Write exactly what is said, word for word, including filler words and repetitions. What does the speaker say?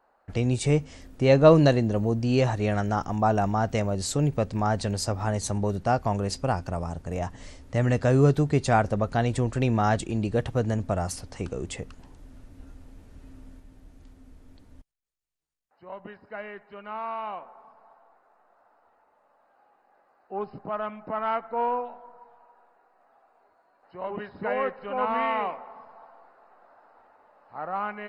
માટેની છે। તે અગાઉ નરેન્દ્ર મોદીએ હરિયાણાના અંબાલામાં તેમજ સોનીપતમાં જનસભાને સંબોધતા કોંગ્રેસ પર આકરા વાર કર્યા। તેમણે કહ્યું હતું કે ચાર તબક્કાની ચૂંટણીમાં જ ઇન્ડી ગઠબંધન પરાસ્ત થઈ ગયું છે। चौबीस का ये चुनाव उस परंपरा को चौबीस का ये चुनाव हराने